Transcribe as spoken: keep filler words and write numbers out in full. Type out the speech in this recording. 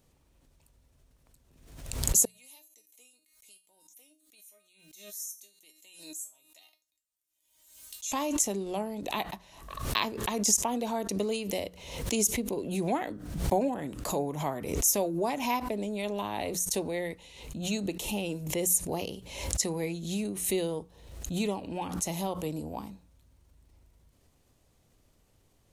So you have to think, people, think before you do stupid things like that. Try to learn. I, I, I just find it hard to believe that these people, you weren't born cold-hearted. So what happened in your lives to where you became this way, to where you feel you don't want to help anyone?